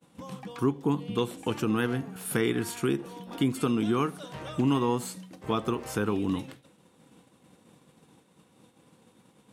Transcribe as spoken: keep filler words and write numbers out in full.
Ruco doscientos ochenta y nueve Fair Street, Kingston, New York uno dos cuatro cero uno.